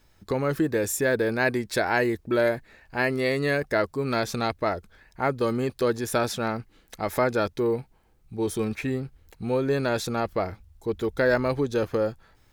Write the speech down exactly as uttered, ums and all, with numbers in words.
Gɔmefi ɖe sia ɖe na ɖi tsa ayi kple anye nye Kakum National Park, Adomi Tɔdzi Sasra, Afajato, Bosontui, Mole National Park, Kotoka Yameʋudzeƒe,